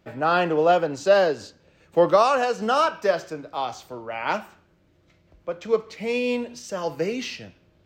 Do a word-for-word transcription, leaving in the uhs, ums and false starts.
nine to eleven says, "For God has not destined us for wrath, but to obtain salvation